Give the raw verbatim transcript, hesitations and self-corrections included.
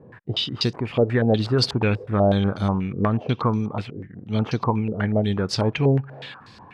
Ich, ich hätte gefragt, wie analysierst du das? Weil ähm, manche kommen, also manche kommen einmal in der Zeitung